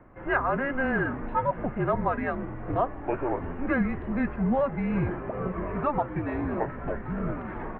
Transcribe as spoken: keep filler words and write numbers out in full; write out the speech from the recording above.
이 아래는 차갑고 계란말이야. 맞아 맞아. 근데 이 두 개 조합이 기가 막히네.